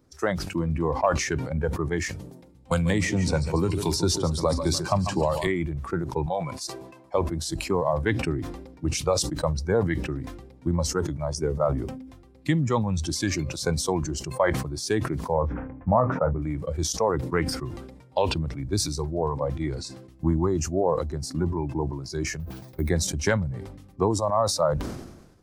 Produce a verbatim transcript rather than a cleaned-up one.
strength to endure hardship and deprivation. When nations and political systems like this come to our aid in critical moments, helping secure our victory, which thus becomes their victory, we must recognize their value. Kim Jong-un's decision to send soldiers to fight for this sacred cause marks, I believe, a historic breakthrough. Ultimately, this is a war of ideas. We wage war against liberal globalization, against hegemony. Those on our side